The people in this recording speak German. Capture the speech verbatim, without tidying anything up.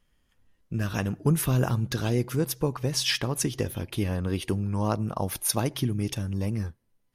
Nach einem Unfall am Dreieck Würzburg West staut sich der Verkehr in Richtung Norden auf zwei Kilometern Länge.